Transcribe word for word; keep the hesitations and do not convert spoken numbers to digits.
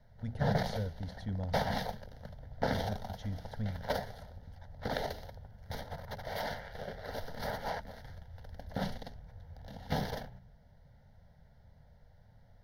We cannot serve these two masters. We have to choose between them.